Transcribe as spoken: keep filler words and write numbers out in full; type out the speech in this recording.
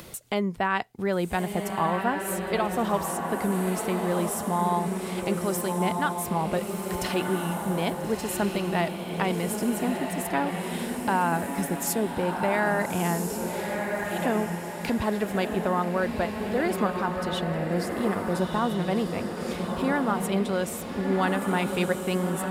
And that really benefits all of us. It also helps the community stay really small and closely knit. Not small, but tightly knit, which is something that I missed in San Francisco because uh, it's so big there. And, you know, competitive might be the wrong word, but there is more competition there. There's, you know, there's a thousand of anything. Here in Los Angeles, one of my favorite things